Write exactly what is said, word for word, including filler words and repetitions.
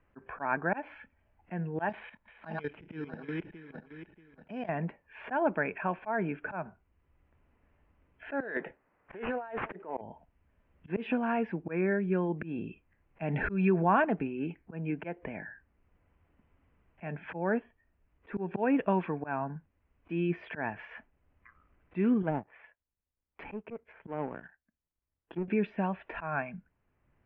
your progress and less on your to-do list, and celebrate how far you've come. Third, visualize the goal. Visualize where you'll be and who you want to be when you get there. And fourth, to avoid overwhelm, de-stress. Do less. Take it slower. Give yourself time.